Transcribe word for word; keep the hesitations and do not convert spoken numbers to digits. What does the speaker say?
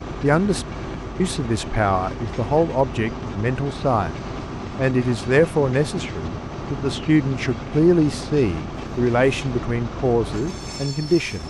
The understood use of this power is the whole object of mental science, and it is therefore necessary that the student should clearly see the relation between causes and conditions.